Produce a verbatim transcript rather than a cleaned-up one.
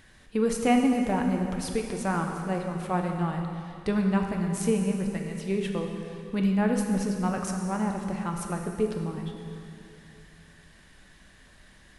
He was standing about near the Prospector's Arms late on Friday night, doing nothing and seeing everything as usual, when he noticed Missus Mullockson run out of the house like a bedlamite.